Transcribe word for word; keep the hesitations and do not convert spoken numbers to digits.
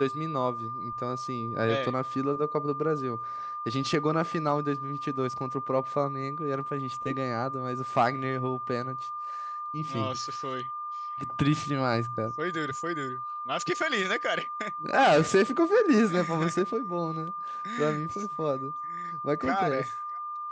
dois mil e nove. Então, assim, aí eu tô É, na fila da Copa do Brasil. A gente chegou na final em dois mil e vinte e dois contra o próprio Flamengo e era pra gente ter ganhado, mas o Fagner errou o pênalti. Enfim, nossa, foi. que triste demais, cara. Foi duro, foi duro. Mas fiquei feliz, né, cara? Ah, você ficou feliz, né? Pra você foi bom, né? Pra mim foi foda. Mas Cara, acontece.